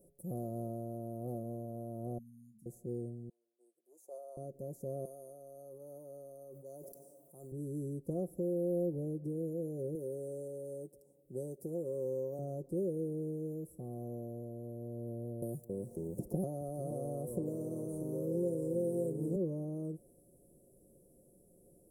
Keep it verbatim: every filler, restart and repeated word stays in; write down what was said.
מתאחדת בתורתך, פתח להם